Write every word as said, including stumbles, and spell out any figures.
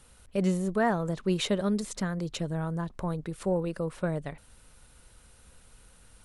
It is as well that we should understand each other on that point before we go further.